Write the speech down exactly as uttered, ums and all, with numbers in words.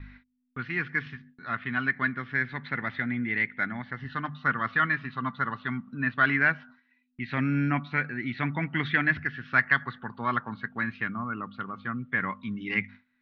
Pues sí, es que si, a final de cuentas es observación indirecta, ¿no? O sea, sí son observaciones y son observaciones válidas y son, y son conclusiones que se saca pues por toda la consecuencia, ¿no? De la observación, pero indirecta.